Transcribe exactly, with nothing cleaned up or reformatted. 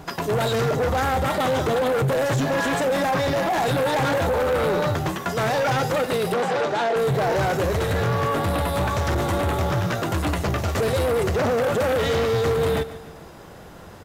ìwàlẹ̀ òkú bá bá pàwọn pẹ̀lú òkú ṣíṣe ṣe ìyàwó ilé bẹ́ẹ̀ ló yá lóko náírà tó ní ìjọsìn kárí ìjàrá bẹ́ẹ̀ pẹ̀lú ìjọ́jọ́ yìí.